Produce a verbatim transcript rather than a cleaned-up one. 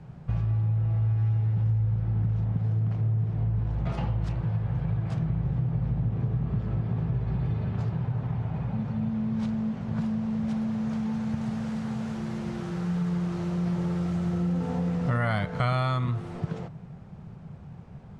All right. Um.